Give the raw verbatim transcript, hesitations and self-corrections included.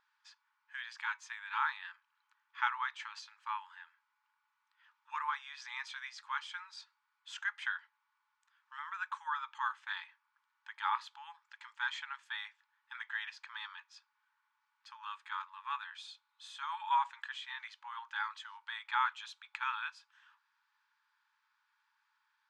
Who does God say that I am? How do I trust and follow him? What do I use to answer these questions? Scripture. Remember the core of the parfait. The gospel, the confession of faith, and the greatest commandments. To love God, love others. So often Christianity's boiled down to obey God just because,